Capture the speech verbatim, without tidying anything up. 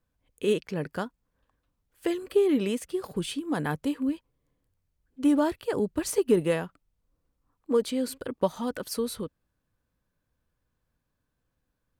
ایک لڑکا فلم کے ریلیز کی خوشی مناتے ہوئے دیوار کے اوپر سے گر گیا۔ مجھے اس پر بہت افسوس ہو